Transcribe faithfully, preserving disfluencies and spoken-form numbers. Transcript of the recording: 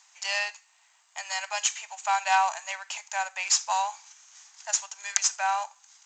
did, and then a bunch of people found out and they were kicked out of baseball. That's what the movie's about.